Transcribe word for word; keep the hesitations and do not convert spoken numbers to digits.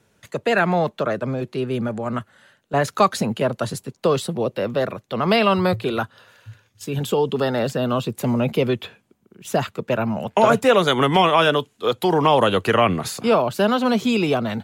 Perämoottoreita myytiin viime vuonna lähes kaksinkertaisesti toissa vuoteen verrattuna. Meillä on mökillä, siihen soutuveneeseen on sitten semmoinen kevyt sähköperämoottori. Ai, teillä on semmoinen, mä oon ajanut Turun Aurajoki rannassa. Joo, sehän on semmoinen hiljainen.